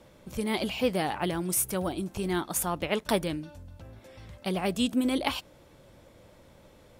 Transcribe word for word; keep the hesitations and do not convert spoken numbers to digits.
انثناء الحذاء على مستوى انثناء أصابع القدم. العديد من الأحيان